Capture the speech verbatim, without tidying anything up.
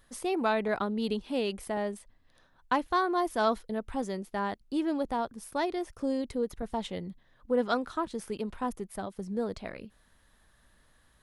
The same writer on meeting Haig says, "I found myself in a presence that, even without the slightest clue to its profession, would have unconsciously impressed itself as military."